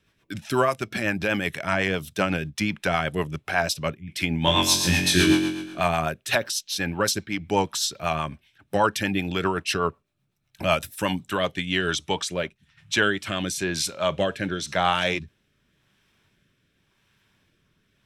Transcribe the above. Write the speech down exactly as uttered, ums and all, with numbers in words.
throughout the pandemic, I have done a deep dive over the past about eighteen months into uh, texts and recipe books, um, bartending literature uh, from throughout the years, books like Jerry Thomas's uh, Bartender's Guide.